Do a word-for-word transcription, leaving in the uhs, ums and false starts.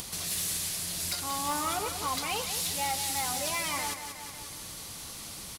หอมหอมไหมอย่าแมวเนี่ย